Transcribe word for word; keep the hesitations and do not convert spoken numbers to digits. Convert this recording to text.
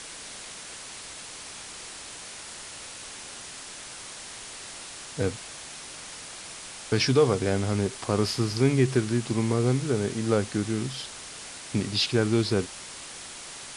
Ya, ve şu da var yani hani parasızlığın getirdiği durumlardan bir de hani illa görüyoruz. Hani ilişkilerde özellikle.